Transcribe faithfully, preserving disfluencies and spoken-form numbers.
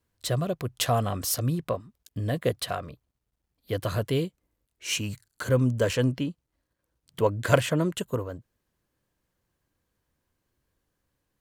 चमरपुच्छानां समीपं न गच्छामि, यतः ते शीघ्रं दशन्ति, त्वग्घर्षणं च कुर्वन्ति।